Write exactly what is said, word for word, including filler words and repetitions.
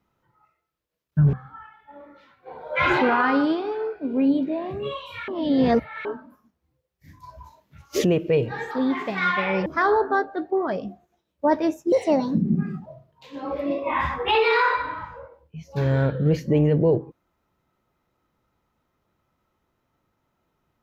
Flying, reading, sleeping. Sleeping, very. How about the boy? What is he doing? He's uh, reading the book.